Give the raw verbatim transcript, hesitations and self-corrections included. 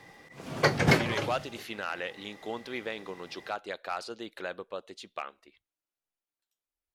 Fino ai quarti di finale gli incontri vengono giocati a casa dei club partecipanti.